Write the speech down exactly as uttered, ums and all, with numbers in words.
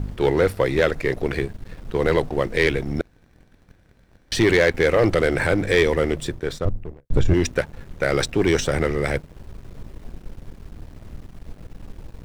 tuon leffan jälkeen, kun he tuon elokuvan eilen näkivät. Siiri äiti Rantanen, hän ei ole nyt sitten sattuneesta syystä täällä studiossa, hänellä lähet